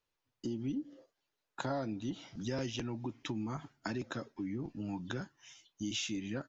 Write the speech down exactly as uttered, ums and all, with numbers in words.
Ibi kandi byaje no gutuma areka uyu mwuga yishyirira